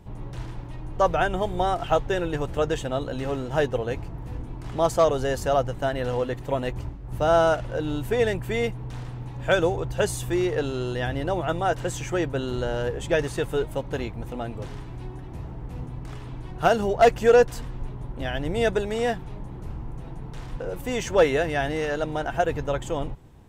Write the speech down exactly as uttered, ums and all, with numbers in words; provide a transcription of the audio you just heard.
طبعا هم حاطين اللي هو تراديشنال اللي هو الهيدروليك، ما صاروا زي السيارات الثانيه اللي هو الكترونيك. فالفيلينج فيه حلو، وتحس فيه يعني نوعا ما تحس شوي بال ايش قاعد يصير في, في الطريق مثل ما نقول. هل هو اكيوريت يعني مية بالمية؟ في شويه يعني لما احرك الدركسون